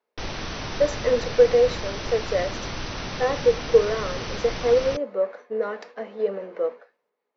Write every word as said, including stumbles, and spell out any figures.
This interpretation suggests that the Quran is a heavenly book, not a human book.